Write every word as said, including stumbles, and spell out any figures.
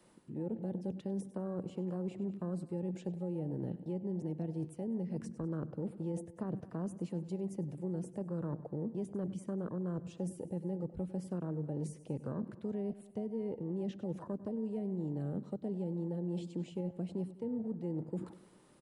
zbiór. Bardzo często sięgałyśmy po zbiory przedwojenne. Jednym z najbardziej cennych eksponatów jest kartka z tysiąc dziewięćset dwunastego roku. Jest napisana ona przez pewnego profesora lubelskiego, który wtedy mieszkał w hotelu Janina. Hotel Janina mieścił się właśnie w tym budynku, w